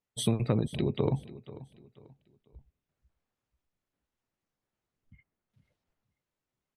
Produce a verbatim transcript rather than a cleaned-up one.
そのためってこと？